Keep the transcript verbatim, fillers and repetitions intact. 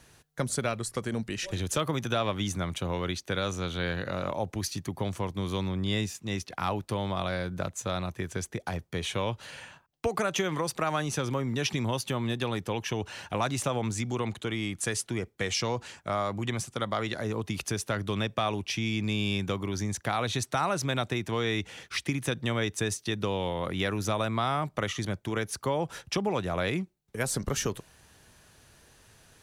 kam sa dá dostať jenom pěšky. Takže celkom mi to dáva význam, čo hovoríš teraz, že opustiť tú komfortnú zónu, neísť, neísť autom, ale dať sa na tie cesty aj pešo. Pokračujem v rozprávaní sa s mojím dnešným hosťom nedeľnej talkshow Ladislavom Ziburom, ktorý cestuje pešo. Budeme sa teda baviť aj o tých cestách do Nepálu, Číny, do Gruzínska, ale že stále sme na tej tvojej štyridsaťdňovej ceste do Jeruzalema. Prešli sme Turecko. Čo bolo ďalej? Ja som prošiel to.